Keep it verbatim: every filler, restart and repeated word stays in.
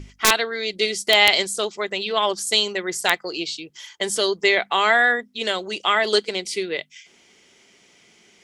how to reduce that and so forth. And you all have seen the recycle issue. And so there are, you know, we are looking into it.